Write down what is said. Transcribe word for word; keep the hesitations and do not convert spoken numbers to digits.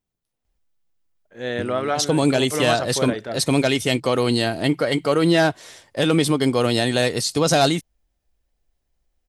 Eh, lo Mm, Es como hablan en como pueblos más Galicia, es afuera como, y es tal. como en Galicia, en Coruña. En, Co- en Coruña es lo mismo que en Coruña. Ni la- si tú vas a Galicia,